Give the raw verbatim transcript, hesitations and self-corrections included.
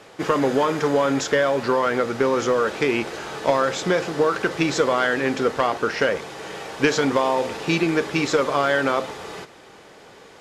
From a one-to-one scale drawing of the Bilazora key, our smith worked a piece of iron into the proper shape. This involved heating the piece of iron up